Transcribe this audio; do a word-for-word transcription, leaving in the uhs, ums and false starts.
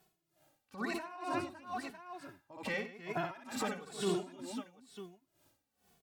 three thousand? three thousand. Okay, okay. I'm just going to assume, assume, assume